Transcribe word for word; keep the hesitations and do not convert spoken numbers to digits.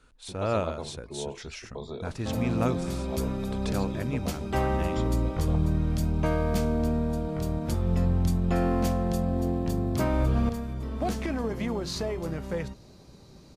Sir, said Sir Tristram, that is me loath to tell any man my name. What can a reviewer say when they're faced